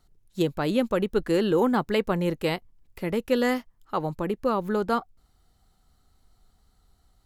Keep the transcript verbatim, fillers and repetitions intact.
என் பையன் படிப்புக்கு loan apply பண்ணிருக்கேன், கிடைக்கல, அவன் படிப்பு அவ்ளோ தான்.